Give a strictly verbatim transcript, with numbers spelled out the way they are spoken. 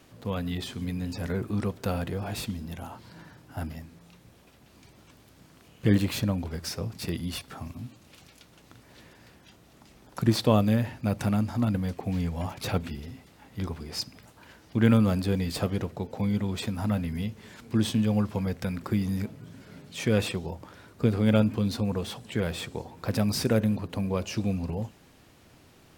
또한 예수 믿는 자를 의롭다 하려 하심이니라. 아멘. 벨직 신앙고백서 제이십 편. 그리스도 안에 나타난 하나님의 공의와 자비 읽어보겠습니다. 우리는 완전히 자비롭고 공의로우신 하나님이 불순종을 범했던 그인 취하시고 그 동일한 본성으로 속죄하시고 가장 쓰라린 고통과 죽음으로